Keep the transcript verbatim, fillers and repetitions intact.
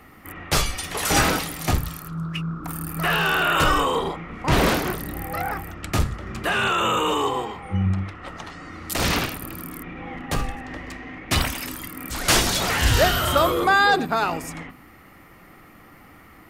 It's a madhouse!